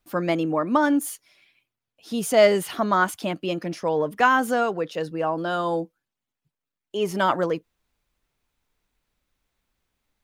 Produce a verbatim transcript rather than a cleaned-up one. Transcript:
for many more months. He says Hamas can't be in control of Gaza, which, as we all know, is not really